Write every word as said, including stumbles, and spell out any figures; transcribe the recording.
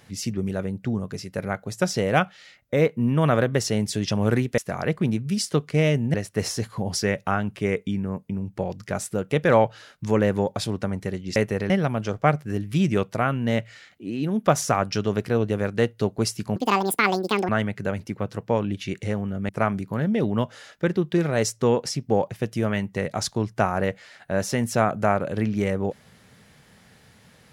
V C duemilaventuno che si terrà questa sera, e non avrebbe senso, diciamo, ripestare. Quindi, visto che le stesse cose anche in, in un podcast, che però volevo assolutamente registrare nella maggior parte del video, tranne in un passaggio dove credo di aver detto questi compiti alle mie spalle, indicando un iMac da ventiquattro pollici e un Mac entrambi con M uno, per tutto il resto si può effettivamente ascoltare eh, senza dar rilievo.